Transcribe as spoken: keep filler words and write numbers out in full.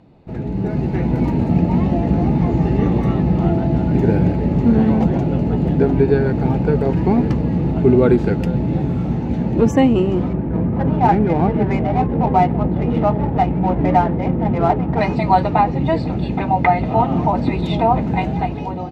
एकदम ले जाएगा कहाँ तक आपको? फुलवाड़ी तक। वो सही mobile phone switch off flight mode में डाल दें। धन्यवाद। Requesting all the passengers to keep your mobile phone for switch off and flight mode.